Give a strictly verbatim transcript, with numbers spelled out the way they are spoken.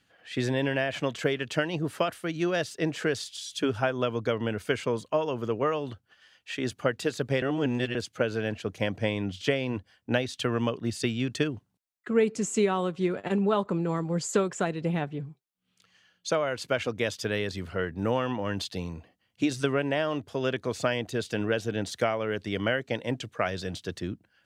She's an international trade attorney who fought for U S interests to high-level government officials all over the world. She's participated in Winida's presidential campaigns. Jane, nice to remotely see you too. Great to see all of you, and welcome, Norm. We're so excited to have you. So our special guest today, as you've heard, Norm Ornstein. He's the renowned political scientist and resident scholar at the American Enterprise Institute,